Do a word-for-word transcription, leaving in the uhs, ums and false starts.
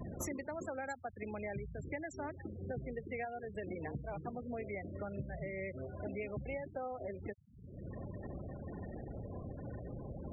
Los invitamos a hablar a patrimonialistas. ¿Quiénes son? Los investigadores del I N A H. Trabajamos muy bien con, eh, con Diego Prieto, el que